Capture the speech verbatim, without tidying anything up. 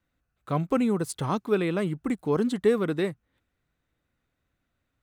கம்பெனியோட ஸ்டாக் விலையெல்லாம் இப்படி குறைஞ்சுட்டே வருதே!